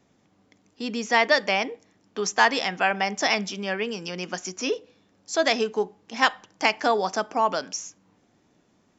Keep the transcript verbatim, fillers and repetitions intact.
he decided then to study environmental engineering in university so that he could help tackle water problems